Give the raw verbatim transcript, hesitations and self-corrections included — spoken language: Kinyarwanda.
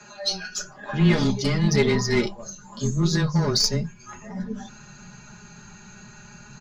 kuri iyo migenzereze ibuze hose